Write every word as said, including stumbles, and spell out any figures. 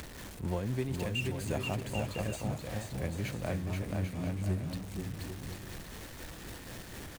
Wollen wir nicht ein Stück Sachertorte essen, wenn wir schon einmal in einem sind?